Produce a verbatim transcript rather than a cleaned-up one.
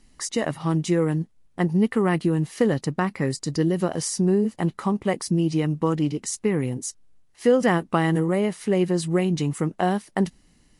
mixture of Honduran and Nicaraguan filler tobaccos to deliver a smooth and complex medium-bodied experience, filled out by an array of flavors ranging from earth and